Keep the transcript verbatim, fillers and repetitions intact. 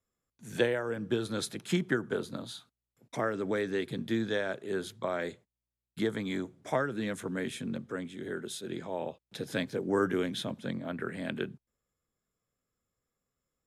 they are in business to keep your business. Part of the way they can do that is by giving you part of the information that brings you here to City Hall to think that we're doing something underhanded.